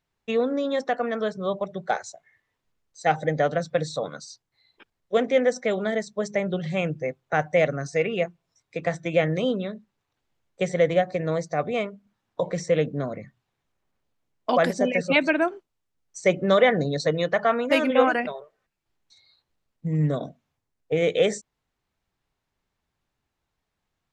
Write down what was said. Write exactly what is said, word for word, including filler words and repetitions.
Si un niño está caminando desnudo por tu casa, o sea, frente a otras personas, tú entiendes que una respuesta indulgente, paterna, sería que castigue al niño, que se le diga que no está bien o que se le ignore. ¿O ¿Cuál que es se le esta qué, opción? perdón? Se ignore al niño. Si el niño está Se caminando, lo ignore. ignoro. No. Eh, es